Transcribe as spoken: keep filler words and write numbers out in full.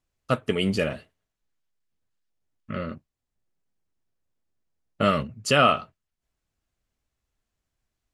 あってもいいんじゃない？うん。うん。じゃあ、